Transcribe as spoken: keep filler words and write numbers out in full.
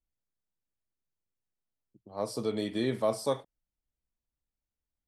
Hast du denn eine Idee, was da